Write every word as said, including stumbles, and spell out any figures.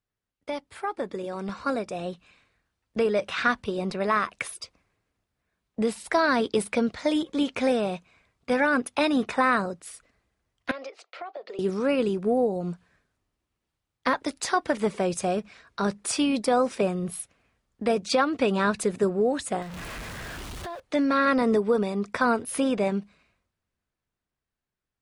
They're probably on holiday. They look happy and relaxed. The sky is completely clear. There aren't any clouds. And it's probably really warm. At the top of the photo are two dolphins. They're jumping out of the water. But the man and the woman can't see them.